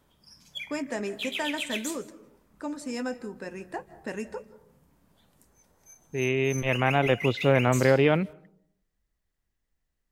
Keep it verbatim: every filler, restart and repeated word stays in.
Cuéntame, ¿qué tal la salud? ¿Cómo se llama tu perrita? ¿Perrito? Sí, mi hermana le puso de nombre Orión.